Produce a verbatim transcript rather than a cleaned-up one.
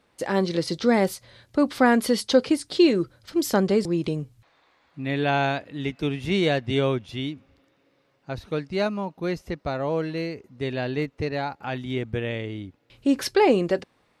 Angelus address, Pope Francis took his cue from Sunday's reading. Nella liturgia di oggi ascoltiamo queste parole della lettera agli Ebrei. He explained that